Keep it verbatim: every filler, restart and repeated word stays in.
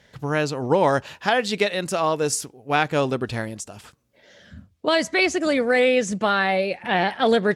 Perez Roar, how did you get into all this wacko libertarian stuff? Well, I was basically raised by uh, a libertarian.